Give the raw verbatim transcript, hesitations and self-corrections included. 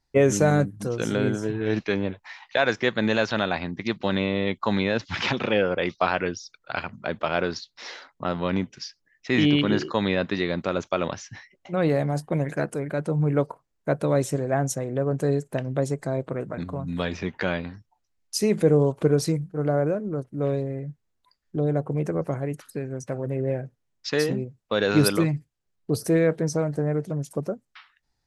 Mm, Exacto, solo sí, el, sí. el tener- Claro, es que depende de la zona. La gente que pone comidas porque alrededor hay pájaros, ajá, hay pájaros más bonitos. Sí, si tú pones Y comida te llegan todas las palomas. no, y además con el gato, el gato es muy loco. El gato va y se le lanza y luego entonces también va y se cae por el balcón. Va y se cae. Sí, pero, pero sí, pero la verdad, lo, lo de, lo de la comida para pajaritos es hasta buena idea. Sí, Sí. podrías ¿Y hacerlo. usted? ¿Usted ha pensado en tener otra mascota?